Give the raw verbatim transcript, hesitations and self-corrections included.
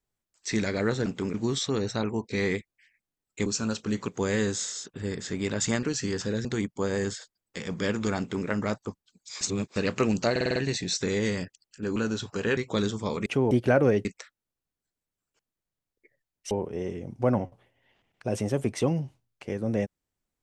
Si la agarras el, el gusto, es algo que, que gustan las películas, puedes eh, seguir haciendo y seguir haciendo y puedes eh, ver durante un gran rato. Esto me gustaría preguntarle si usted le gusta las de superhéroe y cuál es su De favorita. hecho, sí, claro, de hecho, eh, bueno, la ciencia ficción, que es donde